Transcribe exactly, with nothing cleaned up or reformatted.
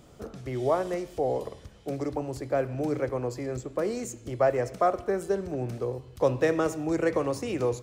B uno A cuatro, un grupo musical muy reconocido en su país y varias partes del mundo, con temas muy reconocidos